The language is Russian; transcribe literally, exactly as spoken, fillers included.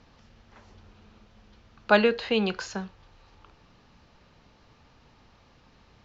полет феникса